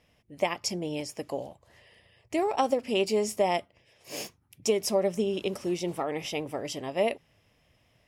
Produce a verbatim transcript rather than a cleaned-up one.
That to me is the goal. There were other pages that did sort of the inclusion varnishing version of it.